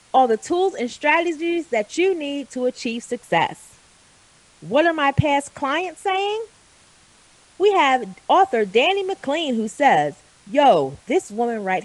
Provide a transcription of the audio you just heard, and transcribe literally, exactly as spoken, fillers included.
are the tools and strategies that you need to achieve success. What are my past clients saying? We have author Danny McLean who says, yo, this woman right